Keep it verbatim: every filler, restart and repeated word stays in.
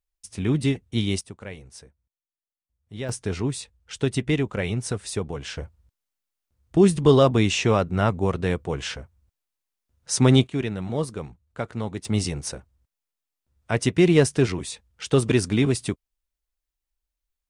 Есть люди и есть украинцы. Я стыжусь, что теперь украинцев все больше. Пусть была бы еще одна гордая Польша. С маникюренным мозгом, как ноготь мизинца. А теперь я стыжусь, что с брезгливостью